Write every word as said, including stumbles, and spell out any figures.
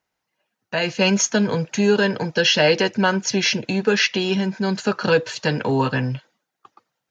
Bei Fenstern und Türen unterscheidet man zwischen überstehenden und verkröpften Ohren.